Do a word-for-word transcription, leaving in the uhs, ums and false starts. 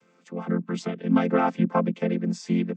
to one hundred percent. In my graph, you probably can't even see the